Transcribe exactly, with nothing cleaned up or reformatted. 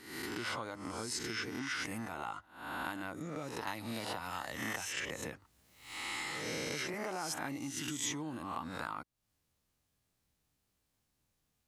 bescheuerten Holztische im Schlenkerla, einer über dreihundert Jahre alten Gaststätte. Der Schlenkerla ist eine Institution in Bamberg.